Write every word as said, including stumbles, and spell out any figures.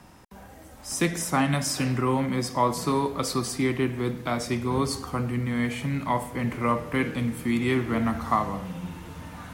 Sick sinus syndrome is also associated with azygos continuation of interrupted inferior vena cava.